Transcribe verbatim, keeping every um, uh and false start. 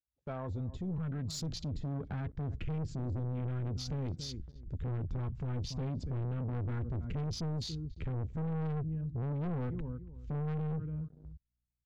thousand two hundred sixty-two active cases in the United States. The current top five states by number of active cases: California, New York, Florida,